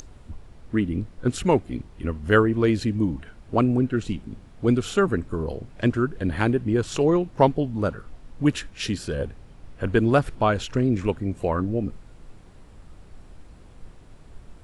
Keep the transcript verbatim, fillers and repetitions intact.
reading and smoking in a very lazy mood one winter's evening, when the servant girl entered and handed me a soiled, crumpled letter, which, she said, had been left by a strange-looking foreign woman.